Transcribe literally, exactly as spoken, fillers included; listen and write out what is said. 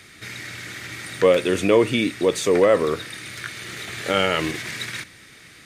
but there's no heat whatsoever. Um,